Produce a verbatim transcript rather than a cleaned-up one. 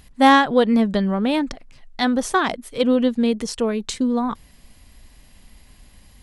That wouldn't have been romantic, and besides, it would have made the story too long.